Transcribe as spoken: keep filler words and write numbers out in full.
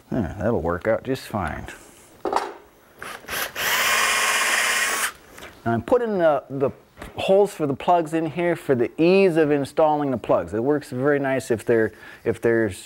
Yeah, that'll work out just fine. Now I'm putting the, the holes for the plugs in here for the ease of installing the plugs. It works very nice if they're if there's